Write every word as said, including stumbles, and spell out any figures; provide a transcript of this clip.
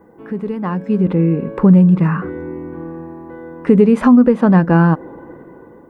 그들의 나귀들을 보내니라. 그들이 성읍에서 나가